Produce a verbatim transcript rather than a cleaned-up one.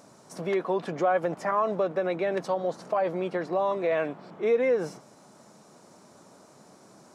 vehicle to drive in town, but then again, it's almost five meters long, and it is